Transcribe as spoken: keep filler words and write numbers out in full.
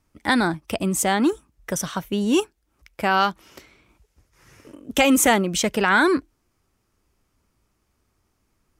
أنا كإنساني كصحفية ك... كإنساني بشكل عام